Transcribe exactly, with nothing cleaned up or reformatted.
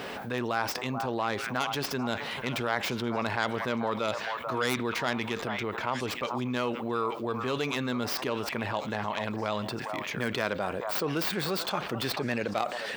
they last into life, not just in the interactions we want to have with them or the grade we're trying to get them to accomplish, but we know we're we're building in them a skill that's going to help now and well into the future. No doubt about it. So listeners, let's talk for just a minute about